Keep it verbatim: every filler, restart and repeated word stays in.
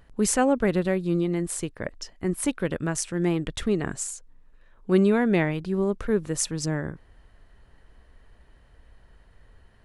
We celebrated our union in secret, and secret it must remain between us. When you are married, you will approve this reserve.